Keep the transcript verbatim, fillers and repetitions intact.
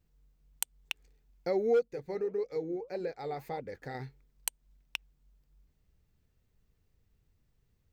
Ewo teƒeɖoɖo ewo ele alafa ɖeka.